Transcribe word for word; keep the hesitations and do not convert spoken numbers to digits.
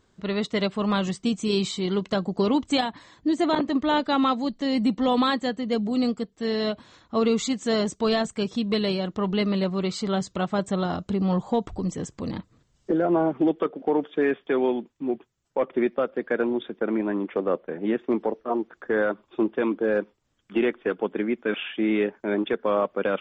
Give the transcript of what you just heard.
privește reforma justiției și lupta cu corupția, nu se va întâmpla că am avut diplomați atât de buni încât au reușit să spoiască hibele, iar problemele vor ieși la suprafață la primul hop, cum se spune. Ileana, lupta cu corupția este o, o activitate care nu se termină niciodată. Este important că suntem pe direcția potrivită și începe a apărea